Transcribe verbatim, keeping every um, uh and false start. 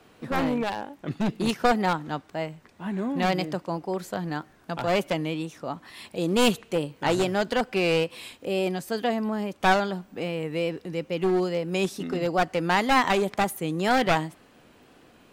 Hijos ni nada. Hijos no, no puedes. Ah, no. No, en estos concursos no, no ah. podés tener hijos. En este, Ajá. hay en otros que eh, nosotros hemos estado en los eh, de, de Perú, de México mm. y de Guatemala, hay estas señoras